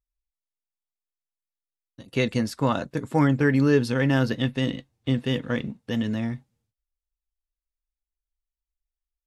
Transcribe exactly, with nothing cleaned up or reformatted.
That kid can squat four and thirty lives right now as an infant, infant right then and there.